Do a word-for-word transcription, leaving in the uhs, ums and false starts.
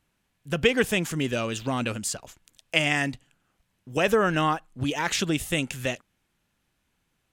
The bigger thing for me, though, is Rondo himself. And whether or not we actually think that